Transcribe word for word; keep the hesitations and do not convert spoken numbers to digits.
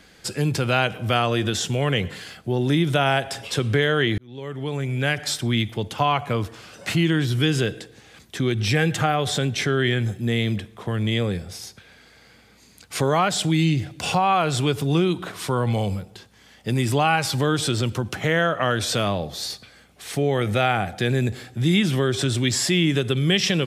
into that valley this morning. We'll leave that to Barry, who, Lord willing, next week will talk of Peter's visit to a Gentile centurion named Cornelius. For us, we pause with Luke for a moment in these last verses and prepare ourselves for that. And in these verses, we see that the mission of